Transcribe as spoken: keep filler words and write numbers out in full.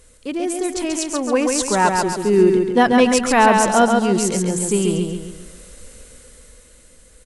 It is their taste for waste scraps of food that makes crabs of use in the sea.